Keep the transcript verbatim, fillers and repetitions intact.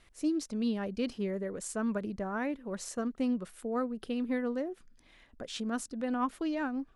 Seems to me I did hear there was somebody died or something before we came here to live, but she must have been awful young.